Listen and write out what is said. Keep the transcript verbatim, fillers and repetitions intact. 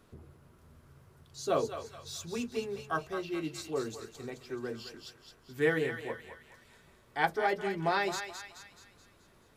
So, sweeping arpeggiated slurs that connect your registers. Very important. After I do my